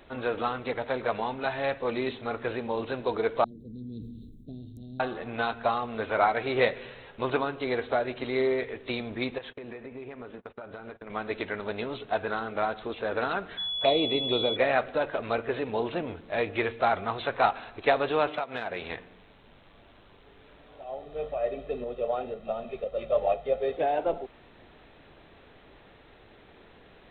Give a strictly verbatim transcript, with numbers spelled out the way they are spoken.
जजलान के कत्ल का मामला है। पुलिस मरकजी मुलजिम को गिरफ्तार करने में नाकाम नजर आ रही है। मुलजिमान की गिरफ्तारी के लिए टीम भी तश्कील दे दी गई है। मज़ीद तफसीलात जानने के नुमाइंदे की twenty one news Adnan Rajput से। अदनान, कई दिन गुजर गए, अब तक मरकजी मुलजिम गिरफ्तार न हो सका, क्या वजूहात सामने आ रही हैं? टाउन में फायरिंग से नौजवान जजलान के कत्ल का वाकया पेश आया था।